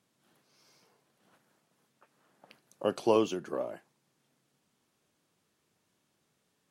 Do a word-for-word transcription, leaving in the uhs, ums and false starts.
Our clothes are dry.